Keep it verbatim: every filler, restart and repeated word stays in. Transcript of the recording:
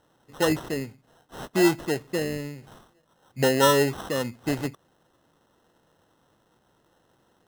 places spiritual things below some physical